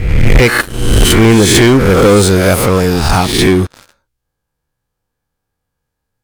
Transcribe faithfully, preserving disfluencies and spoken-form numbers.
pick between the two, but those are definitely the top two.